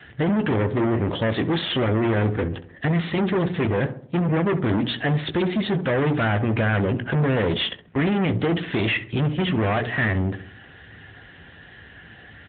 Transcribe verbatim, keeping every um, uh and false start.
Then the door of the wooden closet was slowly opened, and a singular figure in rubber boots and a species of Dolly Varden garment emerged, bringing a dead fish in his right hand.